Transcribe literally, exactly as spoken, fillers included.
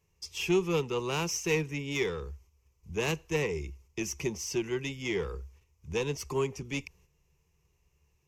Tshuva on the last day of the year, that day is considered a year. Then it's going to be